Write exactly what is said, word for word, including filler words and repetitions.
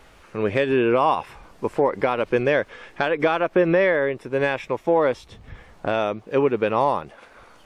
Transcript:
when we headed it off before it got up in there. Had it got up in there into the National Forest, um, it would have been on.